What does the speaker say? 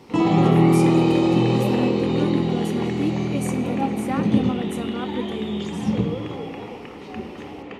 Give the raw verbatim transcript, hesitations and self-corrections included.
plasmàtic és sintetizar i emmagatzemar proteïnes.